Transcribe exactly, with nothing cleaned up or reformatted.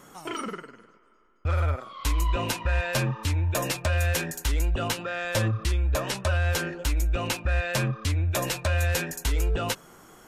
Ding dong bell, ding dong bell, ding dong bell, ding dong bell, ding dong bell, ding dong bell, ding dong.